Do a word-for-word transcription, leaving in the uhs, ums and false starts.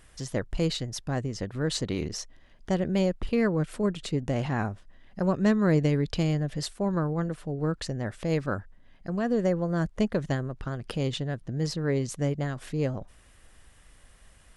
their patience by these adversities, that it may appear what fortitude they have, and what memory they retain of his former wonderful works in their favor, and whether they will not think of them upon occasion of the miseries they now feel.